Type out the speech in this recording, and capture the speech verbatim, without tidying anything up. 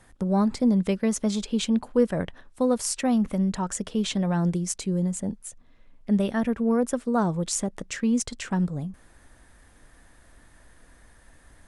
The wanton and vigorous vegetation quivered, full of strength and intoxication around these two innocents, and they uttered words of love which set the trees to trembling.